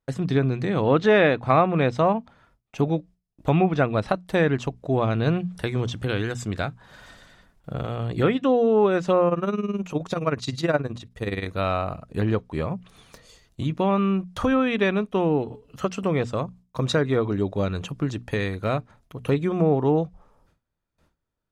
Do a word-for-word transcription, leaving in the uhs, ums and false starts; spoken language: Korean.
말씀드렸는데요. 어제 광화문에서 조국 법무부 장관 사퇴를 촉구하는 대규모 집회가 열렸습니다. 어, 여의도에서는 조국 장관을 지지하는 집회가 열렸고요. 이번 토요일에는 또 서초동에서 검찰개혁을 요구하는 촛불 집회가 또 대규모로